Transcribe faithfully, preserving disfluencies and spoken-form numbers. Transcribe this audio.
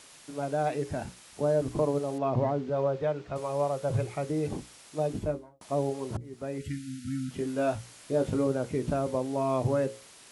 الملائكة ويذكرون الله عز وجل كما ورد في الحديث: ما اجتمع قوم في بيت من بيوت الله يتلون كتاب الله